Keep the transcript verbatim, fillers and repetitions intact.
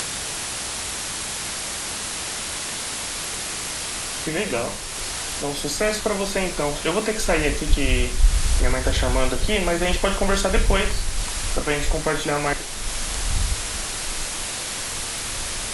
Que legal. Então, sucesso pra você então. Eu vou ter que sair aqui que minha mãe tá chamando aqui, mas a gente pode conversar depois. Só pra gente compartilhar mais.